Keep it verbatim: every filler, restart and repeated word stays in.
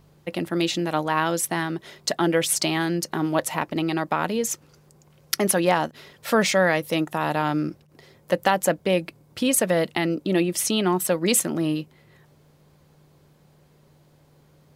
like information that allows them to understand um, what's happening in our bodies. And so, yeah, for sure, I think that um, that that's a big piece of it. And, you know, you've seen also recently